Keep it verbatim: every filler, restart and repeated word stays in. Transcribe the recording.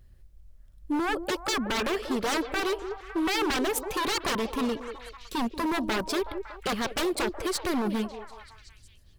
ମୁଁ ଏକ ବଡ଼ ହୀରା ଉପରେ ମୋ ମନ ସ୍ଥିର କରିଥିଲି, କିନ୍ତୁ ମୋ ବଜେଟ୍ ଏହା ପାଇଁ ଯଥେଷ୍ଟ ନୁହେଁ।